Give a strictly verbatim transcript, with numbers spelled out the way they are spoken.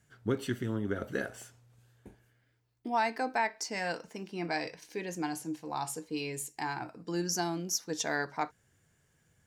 What's your feeling about this? Well, I go back to thinking about food as medicine philosophies, uh, blue zones, which are popular